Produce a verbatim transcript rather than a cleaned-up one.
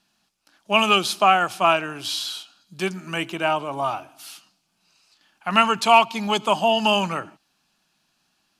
One of those firefighters didn't make it out alive. I remember talking with the homeowner.